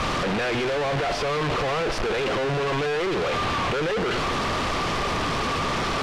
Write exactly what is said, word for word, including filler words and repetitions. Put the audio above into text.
And now, you know, I've got some clients that ain't home when I'm there anyway. They're neighbors.